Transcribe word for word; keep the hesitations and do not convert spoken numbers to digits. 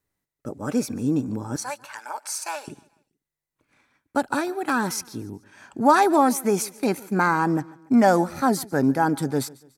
But what his meaning was, I cannot say. But I would ask you, why was this fifth man no husband unto the